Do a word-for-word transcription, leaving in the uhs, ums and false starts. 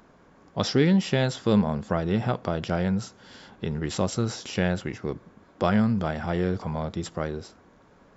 Australian shares firmed on Friday helped by giants in resources shares which were buoyant by higher commodities prices